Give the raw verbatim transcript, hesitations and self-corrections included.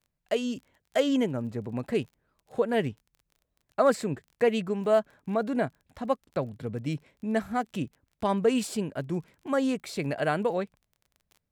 ꯑꯩ ꯑꯩꯅ ꯉꯝꯖꯕꯃꯈꯩ ꯍꯣꯠꯅꯔꯤ, ꯑꯃꯁꯨꯡ ꯀꯔꯤꯒꯨꯝꯕ ꯃꯗꯨꯅ ꯊꯕꯛ ꯇꯧꯗ꯭ꯔꯕꯗꯤ ꯅꯍꯥꯛꯀꯤ ꯄꯥꯝꯕꯩꯁꯤꯡ ꯑꯗꯨ ꯃꯌꯦꯛ ꯁꯦꯡꯅ ꯑꯔꯥꯟꯕ ꯑꯣꯏ꯫